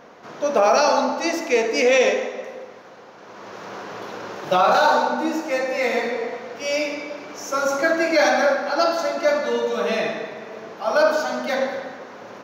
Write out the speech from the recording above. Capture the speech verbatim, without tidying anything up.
तो धारा उनतीस कहती है धारा उनतीस कहती है कि संस्कृति के अंदर अल्पसंख्यक लोग जो हैं अल्पसंख्यक